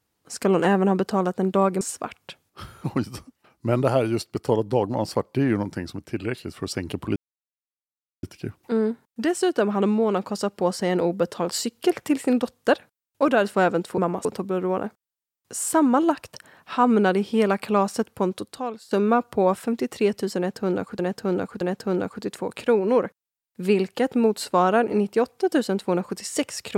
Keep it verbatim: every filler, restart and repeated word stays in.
ska hon även ha betalat en dag svart. Men det här just betalat dagmat svart, det är ju någonting som är tillräckligt för att sänka politiker. Mm. Dessutom hade Mona kostat på sig en obetald cykel till sin dotter. Och därför får även två mammas och Toblerone. Sammanlagt hamnade hela kalaset på en totalsumma på femtiotre tusen etthundrasjuttiotvå kronor. Vilket motsvarar nittioåtta tusen tvåhundrasjuttiosex kronor